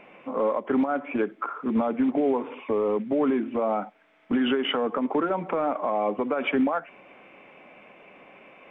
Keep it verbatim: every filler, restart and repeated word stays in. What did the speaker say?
атрымаць як на один голас болей за бліжэйшага канкурэнта, а задачай Макс